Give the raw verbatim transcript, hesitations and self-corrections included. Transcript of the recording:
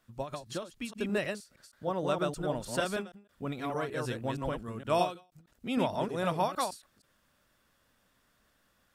Bucks just beat the Knicks, one eleven to one oh seven, winning outright as a one-point road dog. Meanwhile, Atlanta Hawks